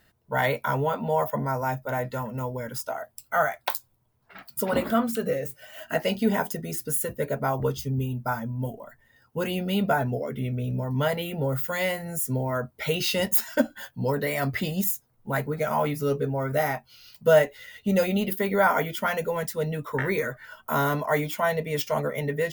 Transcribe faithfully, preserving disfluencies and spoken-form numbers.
right? I want more from my life, but I don't know where to start. All right. So when it comes to this, I think you have to be specific about what you mean by more. What do you mean by more? Do you mean more money, more friends, more patience, more damn peace? Like, we can all use a little bit more of that. But, you know, you need to figure out, are you trying to go into a new career? Um, are you trying to be a stronger individual?